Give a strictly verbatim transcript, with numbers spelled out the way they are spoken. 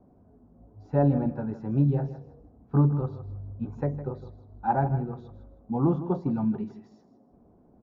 Se alimenta de semillas, frutos, insectos, arácnidos, moluscos y lombrices.